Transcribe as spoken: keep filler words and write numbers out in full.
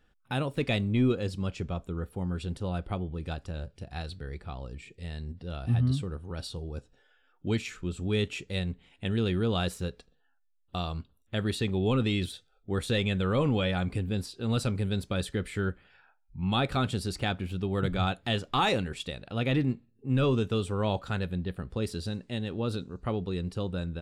I don't think I knew as much about the Reformers until I probably got to, to Asbury College and uh, mm-hmm. had to sort of wrestle with which was which and, and really realize that um, every single one of these were saying in their own way, I'm convinced, unless I'm convinced by Scripture, my conscience is captive to the Word of God as I understand it. Like I didn't know that those were all kind of in different places. And, and it wasn't probably until then that